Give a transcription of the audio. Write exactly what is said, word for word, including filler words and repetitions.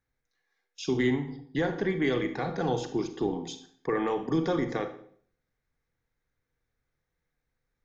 Sovint hi ha trivialitat en els costums, però no brutalitat.